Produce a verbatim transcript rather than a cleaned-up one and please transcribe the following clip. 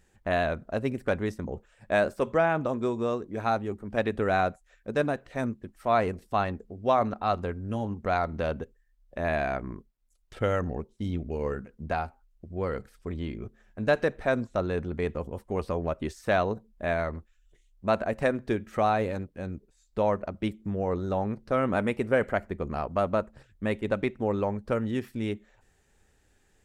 Uh, I think it's quite reasonable. Uh, so brand on Google, you have your competitor ads, and then I tend to try and find one other non-branded um, term or keyword that works for you. And that depends a little bit, of, of course, on what you sell. Um, but I tend to try and, and start a bit more long-term. I make it very practical now, but, but make it a bit more long-term. Usually